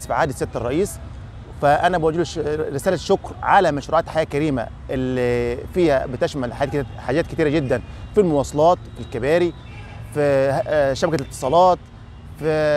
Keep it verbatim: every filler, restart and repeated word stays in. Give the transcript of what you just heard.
في عهد سياده الرئيس، فانا بوجه له رساله شكر على مشروعات حياه كريمه اللي فيها بتشمل حاجات كتيره جدا في المواصلات، في الكباري، في شبكه الاتصالات، في